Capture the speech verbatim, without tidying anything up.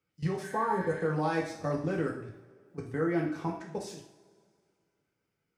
you'll find that their lives are littered with very uncomfortable situations.